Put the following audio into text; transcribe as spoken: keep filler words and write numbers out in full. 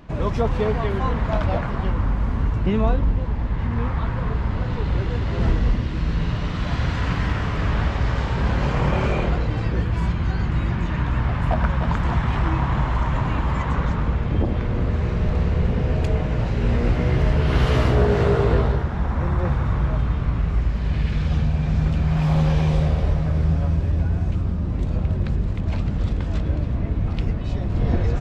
Yok yok çevir çevir. Benim abi.